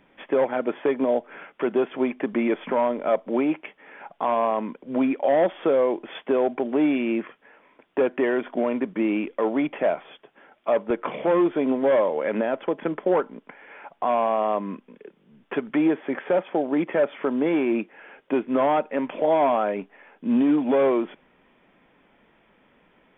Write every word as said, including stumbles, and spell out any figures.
still have a signal for this week to be a strong up week. Um, we also still believe that there's going to be a retest of the closing low, and that's what's important. Um, to be a successful retest for me does not imply new lows